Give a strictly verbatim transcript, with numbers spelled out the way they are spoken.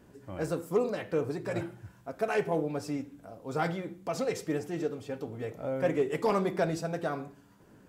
as a film actor hoje kari kadai phau masi ozagi personal experience te jadum share to bia kari economic condition na kyam